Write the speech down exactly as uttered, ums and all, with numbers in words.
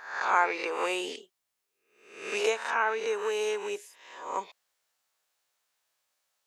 carried away. We get carried away with